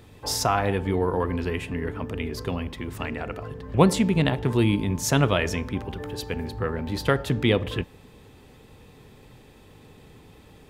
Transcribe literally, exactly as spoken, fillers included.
side of your organization or your company is going to find out about it. Once you begin actively incentivizing people to participate in these programs, you start to be able to